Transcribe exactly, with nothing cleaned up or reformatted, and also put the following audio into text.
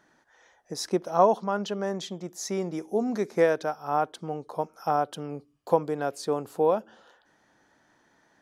Es gibt auch manche Menschen, die ziehen die umgekehrte Atmung, Atemkombination vor.